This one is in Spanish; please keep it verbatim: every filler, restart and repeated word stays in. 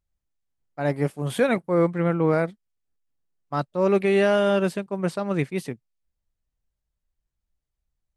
Para que funcione el juego en primer lugar, más todo lo que ya recién conversamos, difícil.